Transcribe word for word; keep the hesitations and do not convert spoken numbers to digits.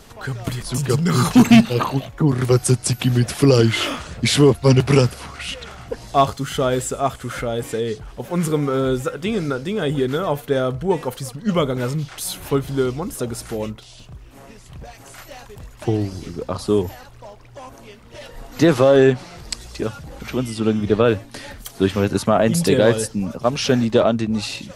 Komplett sogar nahchuj, kurwa, Tzatziki mit Fleisch. Ich schwör auf meine Bratwurst. Ach du Scheiße, ach du Scheiße, ey. Auf unserem äh, Dingen, Dinger hier, ne, auf der Burg, auf diesem Übergang, da sind voll viele Monster gespawnt. Oh, ach so. Der Wall. Tja, schon so lange wie der Wall. So, ich mache jetzt erstmal eins der geilsten Rammstein-Lieder an, den ich